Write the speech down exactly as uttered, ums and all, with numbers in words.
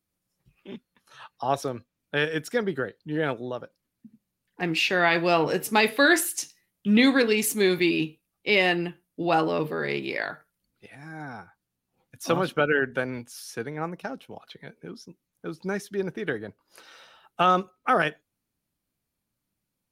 Awesome. It's going to be great. You're going to love it. I'm sure I will. It's my first new release movie in well over a year. Yeah. It's so awesome. Much better than sitting on the couch watching it. It was, it was nice to be in the theater again. Um, all right.